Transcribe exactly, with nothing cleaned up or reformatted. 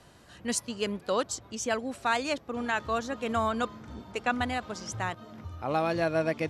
no estiguem tots, i si algú falla és per una cosa que no, no de cap manera pot estar. A la ballada d'aquest